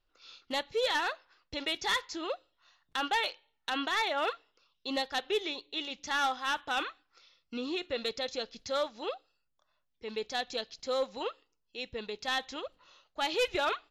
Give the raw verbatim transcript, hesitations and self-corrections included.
Na pia pembe tatu ambayo ambayo inakabili ili tao hapa ni hii pembe tatu ya kitovu, pembe tatu ya kitovu, hii pembe tatu. Kwa hivyo